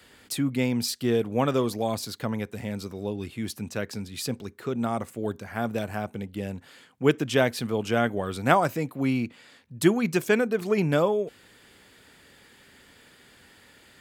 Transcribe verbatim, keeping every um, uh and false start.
two-game skid, one of those losses coming at the hands of the lowly Houston Texans. You simply could not afford to have that happen again with the Jacksonville Jaguars. And now I think we, do we definitively know?